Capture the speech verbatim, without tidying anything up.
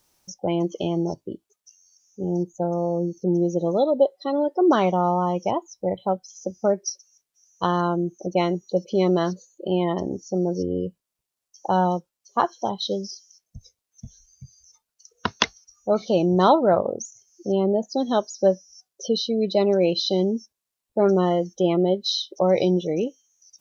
glands and the feet. And so you can use it a little bit kind of like a Midol, I guess, where it helps support, um, again, the P M S and some of the uh, hot flashes. Okay, Melrose. And this one helps with tissue regeneration from a damage or injury.